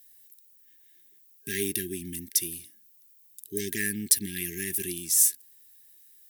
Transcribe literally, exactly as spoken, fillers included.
Bide a wee minty, log in to my reveries.